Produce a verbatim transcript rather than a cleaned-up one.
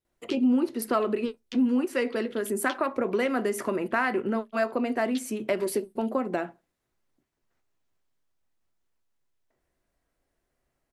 Fiquei muito pistola, briguei muito feio com ele e falei assim, sabe qual é o problema desse comentário? Não é o comentário em si, é você concordar.